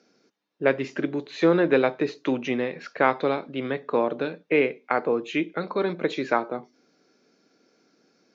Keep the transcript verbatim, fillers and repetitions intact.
La distribuzione della testuggine scatola di McCord è, ad oggi, ancora imprecisata.